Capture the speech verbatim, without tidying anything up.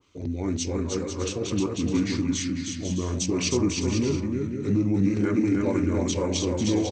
online, so I, I, I saw some recommendations on that, so I started reading it, and then when the anime got announced, I was like, you know,